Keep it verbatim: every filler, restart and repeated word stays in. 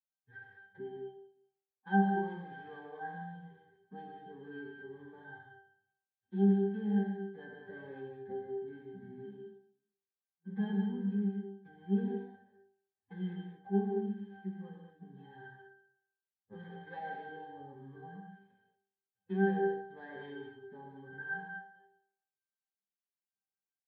Aguirroan Wisduma Indian Tatay Tatli Да будет свет легко сегодня Сгорела ночь и растворился мрак